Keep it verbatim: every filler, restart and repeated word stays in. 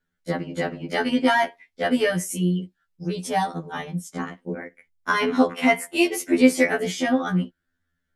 w w w dot w o c retail alliance dot org. I'm Hope Katz Gibbs, producer of the show on the